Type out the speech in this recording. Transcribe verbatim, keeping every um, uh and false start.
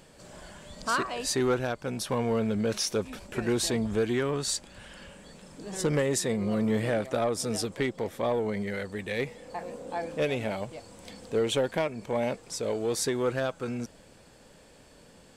Hi. See, see what happens when we're in the midst of producing videos? It's amazing when you have thousands of people following you every day. Anyhow, there's our cotton plant, so we'll see what happens.